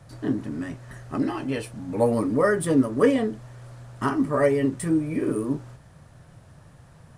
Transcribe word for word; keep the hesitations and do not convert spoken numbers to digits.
Listen to me. I'm not just blowing words in the wind. I'm praying to you